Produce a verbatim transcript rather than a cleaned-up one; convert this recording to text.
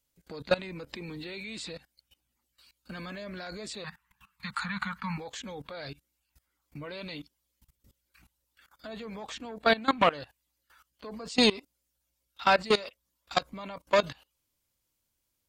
પોતાની મતિ મૂંઝાઈ ગઈ છે અને મને એમ લાગે છે કે ખરેખર તો મોક્ષનો ઉપાય મળે નહીં, અને જો મોક્ષનો ઉપાય ન મળે તો પછી આ જે આત્માના પદ